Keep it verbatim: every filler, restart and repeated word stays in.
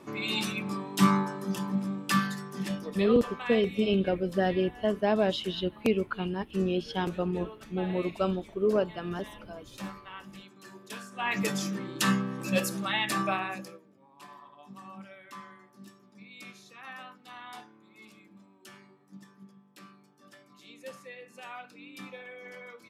Muri uku kwezi ingabo za leta zabashije kwirukana inyeshyamba mu murwa mukuru wa Damascus. Jesus is our leader.